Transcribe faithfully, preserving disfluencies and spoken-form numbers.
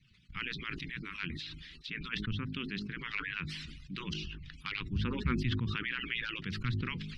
Alex Martínez Nogales, siendo estos actos de extrema gravedad. dos. Al acusado Francisco Javier Almeida López Castro,